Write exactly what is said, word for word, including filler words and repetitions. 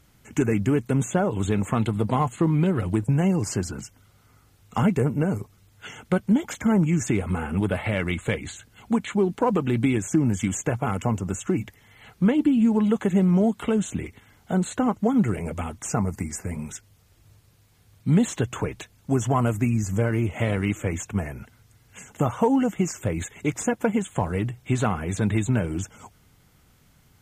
Do they do it themselves in front of the bathroom mirror with nail scissors? I don't know. But next time you see a man with a hairy face, which will probably be as soon as you step out onto the street, maybe you will look at him more closely and start wondering about some of these things. Mister Twit was one of these very hairy-faced men. The whole of his face, except for his forehead, his eyes, and his nose,